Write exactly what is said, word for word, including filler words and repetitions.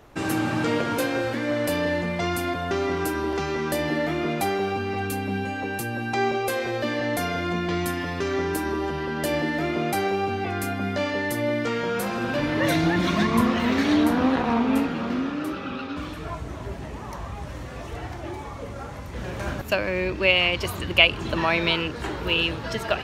So we're just at the gate at the moment. We've just got